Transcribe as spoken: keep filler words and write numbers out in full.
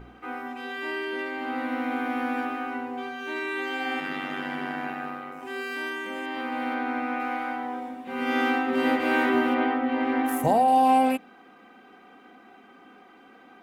Fall